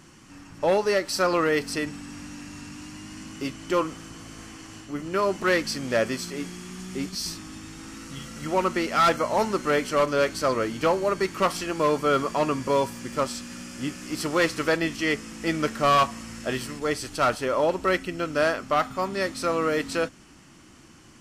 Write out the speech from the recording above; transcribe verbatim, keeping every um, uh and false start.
All the accelerating is done with no brakes in there. This it, it's you, you want to be either on the brakes or on the accelerator. You don't want to be crossing them over on them both, because you, it's a waste of energy in the car and it's a waste of time. So all the braking done there, back on the accelerator.